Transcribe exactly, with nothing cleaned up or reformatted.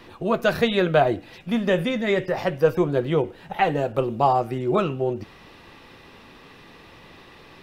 وتخيل معي للذين يتحدثون اليوم على بالماضي والماضي